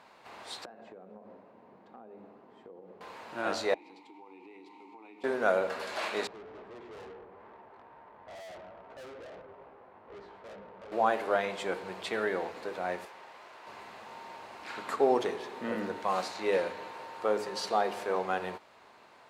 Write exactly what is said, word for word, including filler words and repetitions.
statue. I'm not entirely sure yeah. as yet as to what it is, but what I do know is the visual uh, odor is from a wide range of material that I've recorded mm. over the past year, both in slide film and in